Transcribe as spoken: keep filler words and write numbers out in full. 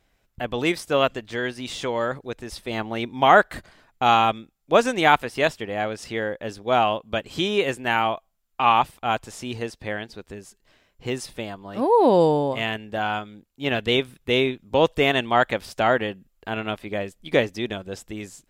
I believe still at the Jersey Shore with his family. Mark um, was in the office yesterday. I was here as well, but he is now off uh, to see his parents with his his family. Ooh. And um, you know, they've they both Dan and Mark have started. I don't know if you guys you guys do know this. These